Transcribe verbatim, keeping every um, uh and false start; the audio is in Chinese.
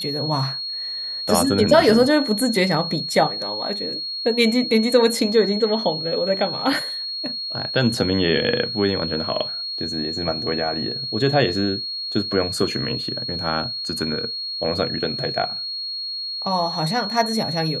觉得哇，就对啊，是你知道真的很强。有时候就会不自觉想要比较，你知道吗？觉得那年纪年纪这么轻就已经这么红了，我在干嘛？哎，但成名也不一定完全好啊，就是也是蛮多压力的。我觉得他也是，就是不用社群媒体了，因为他这真的网络上舆论太大了。哦，好像他之前好像有